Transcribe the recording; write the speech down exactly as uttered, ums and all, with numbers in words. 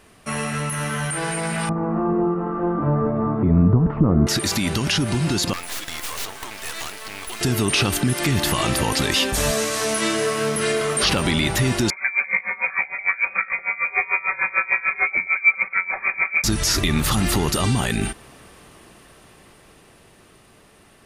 In Deutschland ist die Deutsche Bundesbank für die Versorgung der Banken und der Wirtschaft mit Geld verantwortlich. Stabilität des Sitz in Frankfurt am Main.